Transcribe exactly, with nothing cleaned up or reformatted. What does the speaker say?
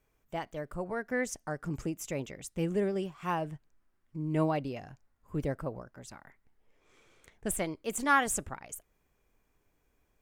that their coworkers are complete strangers. They literally have no idea who their coworkers are. Listen, it's not a surprise.